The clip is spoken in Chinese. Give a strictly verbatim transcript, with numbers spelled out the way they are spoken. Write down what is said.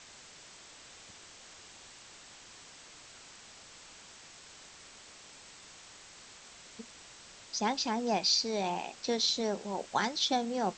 想想也是诶，就是我完全没有